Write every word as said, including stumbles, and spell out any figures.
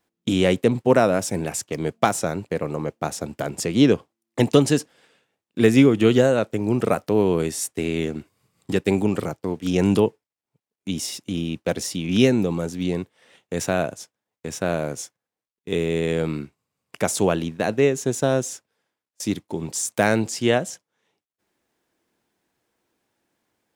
y hay temporadas en las que me pasan, pero no me pasan tan seguido. Entonces, les digo, yo ya tengo un rato, este, ya tengo un rato viendo y, y percibiendo más bien esas, esas eh, casualidades, esas circunstancias.